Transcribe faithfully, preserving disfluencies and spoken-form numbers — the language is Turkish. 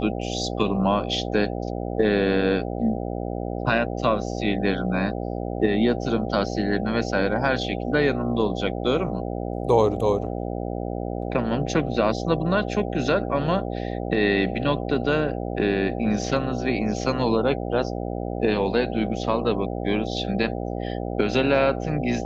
suç, sperma, işte e, hayat tavsiyelerine, e, yatırım tavsiyelerine vesaire her şekilde yanımda olacak. Doğru mu? Doğru, doğru. Tamam, çok güzel. Aslında bunlar çok güzel ama e, bir noktada e, insanız ve insan olarak biraz e, olaya duygusal da bakıyoruz. Şimdi özel hayatın gizli